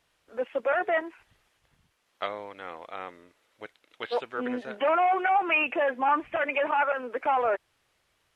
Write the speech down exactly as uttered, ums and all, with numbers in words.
The Suburban. Oh, no. Um, what, which well, Suburban is that? Don't all know me, because Mom's starting to get hot on the collar.